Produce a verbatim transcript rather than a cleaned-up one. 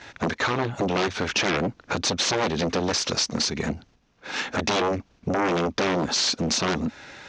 and the colour and life of Charon had subsided into listlessness again, a dim, morning dullness and silence.